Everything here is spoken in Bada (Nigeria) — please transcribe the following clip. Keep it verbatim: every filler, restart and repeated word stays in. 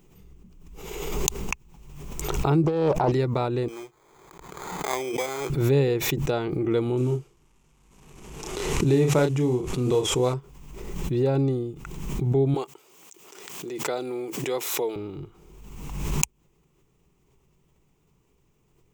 Ande alia balenu ve fita nglemunu lefaju ndosua viani boma likanu jua fong.